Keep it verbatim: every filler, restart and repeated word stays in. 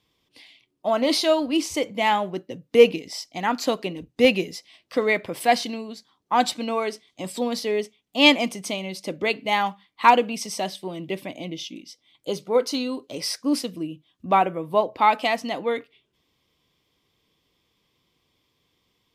On this show, we sit down with the biggest, and I'm talking the biggest, career professionals, entrepreneurs, influencers, and entertainers to break down how to be successful in different industries. It's brought to you exclusively by the Revolt Podcast Network.